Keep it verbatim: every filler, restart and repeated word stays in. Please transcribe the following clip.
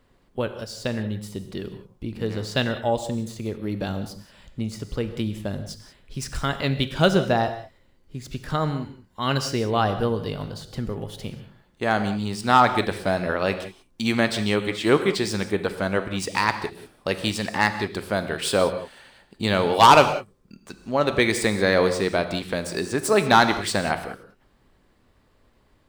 what a center needs to do, because a center also needs to get rebounds, needs to play defense. He's con- and because of that, he's become honestly a liability on this Timberwolves team. Yeah, I mean, he's not a good defender. Like you mentioned, Jokic. Jokic isn't a good defender, but he's active. Like he's an active defender. So, you know, a lot of the, one of the biggest things I always say about defense is it's like ninety percent effort.